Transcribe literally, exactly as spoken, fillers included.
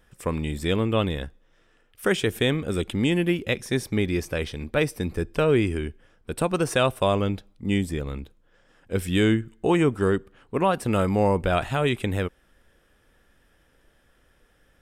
from New Zealand On Air. Fresh F M is a community access media station based in Te Tauihu, the top of the South Island, New Zealand. If you or your group would like to know more about how you can have